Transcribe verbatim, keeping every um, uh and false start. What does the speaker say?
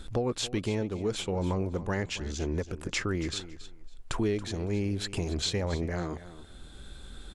Bullets began to whistle among the branches and nip at the trees. Twigs and leaves came sailing down.